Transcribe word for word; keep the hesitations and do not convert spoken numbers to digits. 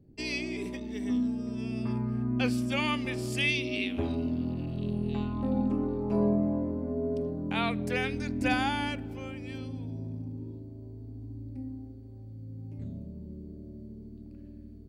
A stormy sea, I'll turn the tide for you.